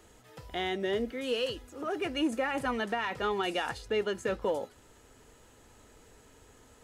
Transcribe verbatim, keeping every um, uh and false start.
And then create. Look at these guys on the back. Oh my gosh, they look so cool.